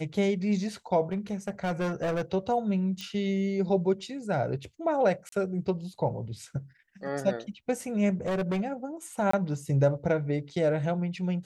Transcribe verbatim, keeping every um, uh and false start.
É que aí eles descobrem que essa casa ela é totalmente robotizada, tipo uma Alexa em todos os cômodos. Só que, Aham. tipo assim, é- era bem avançado, assim, dava pra ver que era realmente uma